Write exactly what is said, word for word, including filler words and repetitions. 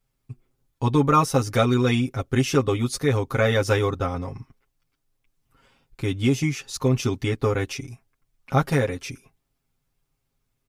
Odobral sa z Galilei a prišiel do judského kraja za Jordánom. Keď Ježiš skončil tieto reči. Aké reči?